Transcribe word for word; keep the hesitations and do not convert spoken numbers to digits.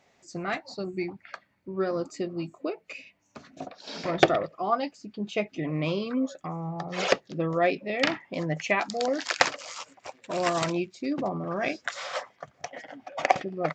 tonight, so it'll be relatively quick. We're going to start with Onyx. You can check your names on the right there in the chat board or on YouTube on the right. Good luck.